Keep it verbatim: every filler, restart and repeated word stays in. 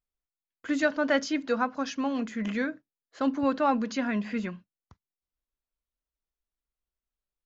Plusieurs tentatives de rapprochement ont eu lieu, sans pour autant aboutir à une fusion.